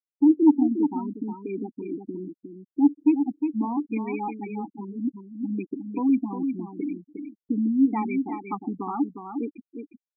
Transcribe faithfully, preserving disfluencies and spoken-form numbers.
Sometimes the volunteers say that they are going to just pick a small area at your own time and make it fully volunteer. To me, that is a coffee bar. It, it,